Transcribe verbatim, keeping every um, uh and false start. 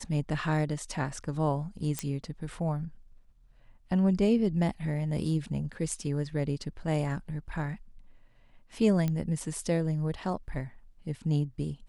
made the hardest task of all easier to perform. And when David met her in the evening, Christie was ready to play out her part, feeling that Missus Sterling would help her, if need be.